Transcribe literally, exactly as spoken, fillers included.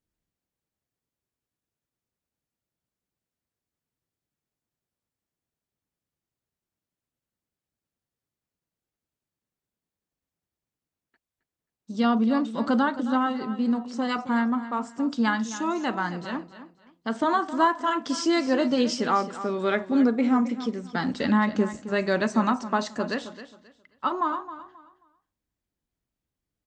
Ya, biliyor musun, o kadar güzel bir noktaya parmak bastın ki, yani, şöyle bence, ya, sanat zaten kişiye göre değişir algısal olarak. Bunda bir hemfikiriz bence. Yani, herkese göre sanat başkadır ama